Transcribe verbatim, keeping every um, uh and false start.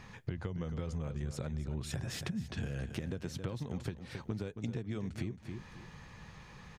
Willkommen beim Börsenradio, ist Andi Groß. Ja, das stimmt. Geändertes Börsenumfeld. Unser Interview im Februar.